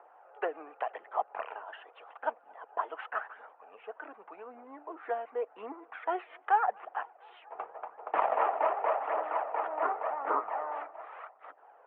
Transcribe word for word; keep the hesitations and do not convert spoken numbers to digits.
Tylko proszę cię, na paluszkach. Oni się krępują i nie możemy im przeszkadzać.